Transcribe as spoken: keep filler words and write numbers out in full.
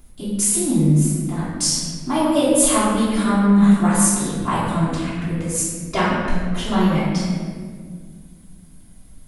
It seems that my wits have become rusty by contact with this damp climate.